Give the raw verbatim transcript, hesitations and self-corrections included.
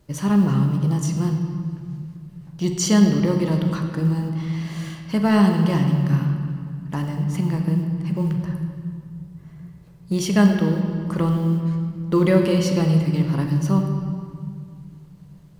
사람 마음이긴 하지만 유치한 노력이라도 가끔은 해봐야 하는 게 아닌가라는 생각은 해봅니다. 이 시간도 그런 노력의 시간이 되길 바라면서